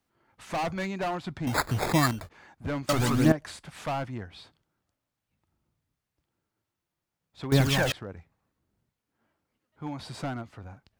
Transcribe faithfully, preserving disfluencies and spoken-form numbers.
five million dollars apiece to fund them for the next five years. So we have checks ready. Who wants to sign up for that?